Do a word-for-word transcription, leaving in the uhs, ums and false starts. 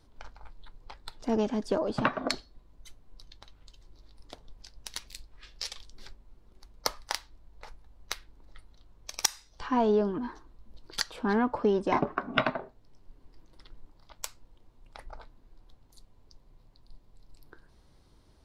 再给它搅一下。太硬了，全是盔甲。